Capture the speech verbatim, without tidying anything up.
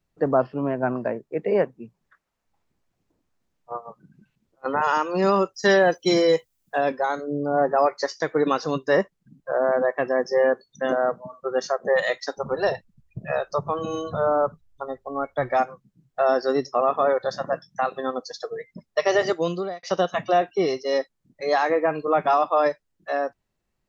বাথরুমে গান গাই, এটাই আর কি। আহ, না আমিও হচ্ছে আর কি আহ, গান আহ, গাওয়ার চেষ্টা করি মাঝে মধ্যে। আহ, দেখা যায় যে আহ, বন্ধুদের সাথে একসাথে হইলে আহ, তখন আহ, মানে কোনো একটা গান আহ, যদি ধরা হয় ওটার সাথে আর কি তাল মেলানোর চেষ্টা করি। দেখা যায় যে বন্ধুরা একসাথে থাকলে আর কি যে এই আগের গানগুলা গাওয়া হয়।